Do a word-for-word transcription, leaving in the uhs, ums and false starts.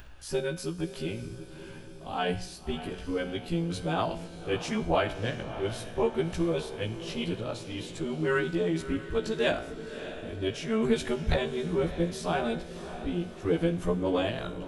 Sentence of the king. I speak it who am the king's mouth, that you white men who have spoken to us and cheated us these two weary days be put to death, and that you his companion who have been silent be driven from the land.